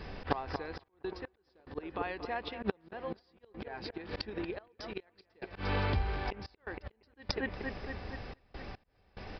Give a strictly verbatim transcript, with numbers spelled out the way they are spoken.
Process for the tip assembly by attaching the metal seal gasket to the L T X tip. Insert into the tip.